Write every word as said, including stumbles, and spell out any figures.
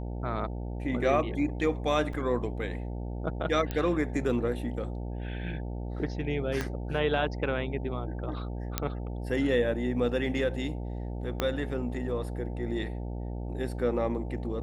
हाँ, ठीक है, आप बोलिए। जीतते हो पाँच करोड़ रुपए। क्या करोगे इतनी धनराशि का? कुछ नहीं भाई, अपना इलाज करवाएंगे दिमाग का। सही है यार, ये मदर इंडिया थी तो पहली फिल्म थी जो ऑस्कर के लिए इसका नाम अंकित हुआ